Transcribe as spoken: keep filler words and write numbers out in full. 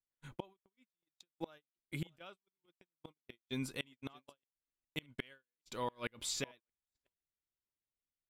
But with Luigi, it's just like he does within his limitations, and he's not like embarrassed or like upset